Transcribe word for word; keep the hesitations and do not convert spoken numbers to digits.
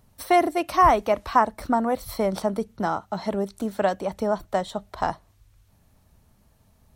Ffyrdd i cae ger Parc Manwerthu yn Llandudno oherwydd difrod i adeiladau siopa.